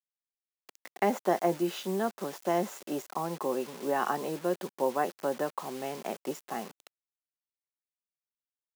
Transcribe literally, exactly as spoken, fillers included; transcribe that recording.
as the additional process is ongoing, we are unable to provide further comment at this time